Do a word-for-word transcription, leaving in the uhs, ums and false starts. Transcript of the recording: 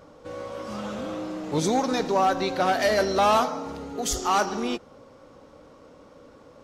हुजूर ने दुआ दी, कहा ए अल्लाह उस आदमी